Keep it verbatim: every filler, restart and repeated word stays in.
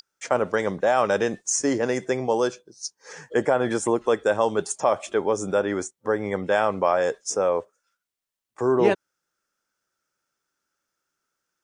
trying to bring him down. I didn't see anything malicious. It kind of just looked like the helmet's touched. It wasn't that he was bringing him down by it. So brutal. Yeah.